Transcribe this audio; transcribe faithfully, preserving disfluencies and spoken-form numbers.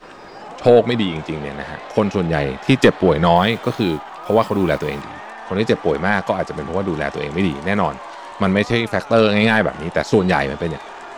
โชคไม่ดีจริงๆเนี่ยนะฮะคนส่วนใหญ่ที่เจ็บป่วยน้อยก็คือเพราะว่าเขาดูแลตัวเองดีคนที่เจ็บป่วยมากก็อาจจะเป็นเพราะว่าดูแลตัวเองไม่ดีแน่นอนมันไม่ใช่แฟกเตอร์ง่ายๆแบบนี้แต่ส่วนใหญ่มันเป็นอย่าง